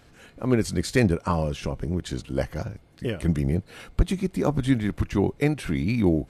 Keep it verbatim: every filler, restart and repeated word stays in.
I mean, it's an extended hours shopping, which is lekker, yeah. convenient. But you get the opportunity to put your entry, your